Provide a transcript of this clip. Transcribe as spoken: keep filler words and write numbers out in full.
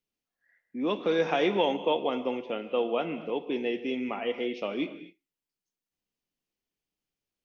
如果佢喺旺角運動場度搵唔到便利店買汽水